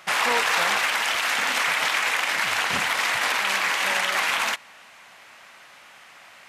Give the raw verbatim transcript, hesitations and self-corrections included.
I thought so.